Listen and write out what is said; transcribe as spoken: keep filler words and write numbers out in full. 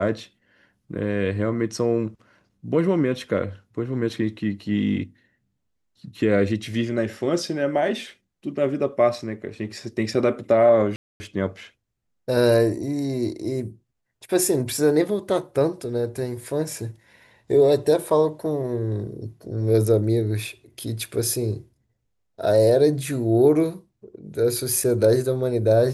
É, realmente são bons momentos, cara. Bons momentos que, que, que, que a gente vive na infância, né? Mas tudo na vida passa, né, cara? A gente tem que se adaptar aos tempos. Ah, e, e, tipo assim, não precisa nem voltar tanto, né, até a infância. Eu até falo com, com meus amigos que, tipo assim, a era de ouro da sociedade da humanidade